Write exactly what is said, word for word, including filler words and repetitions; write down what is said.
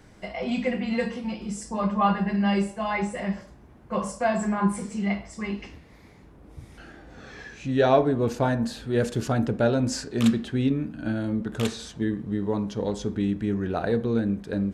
Are you going to be looking at your squad rather than those guys that have got Spurs and Man City next week? Yeah, we will find, we have to find the balance in between, um, because we, we want to also be, be reliable and, and